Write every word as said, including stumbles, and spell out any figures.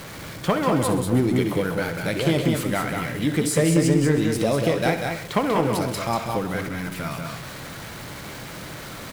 Tony Romo was a really good quarterback. That can't be forgotten here. You could say he's injured, he's delicate. That, Tony Romo was a top quarterback in the N F L.